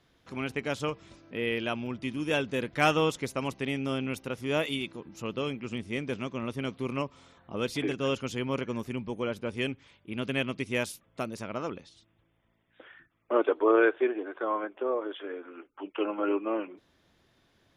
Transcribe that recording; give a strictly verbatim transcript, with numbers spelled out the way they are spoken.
Como en este caso, eh, la multitud de altercados que estamos teniendo en nuestra ciudad y sobre todo incluso incidentes, ¿no?, con el ocio nocturno, a ver si entre todos conseguimos reconducir un poco la situación y no tener noticias tan desagradables. Bueno, te puedo decir que en este momento es el punto número uno en